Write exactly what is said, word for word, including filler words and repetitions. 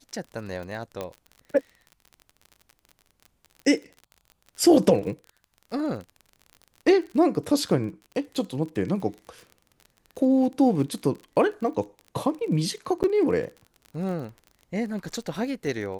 切っちゃったんだよね、あと。え、そうだったの？うん。え、なんか確かに、え、ちょっと待って、なんか、後頭部、ちょっと、あれなんか髪短くね俺。うん。え、なんかちょっとハゲてるよ。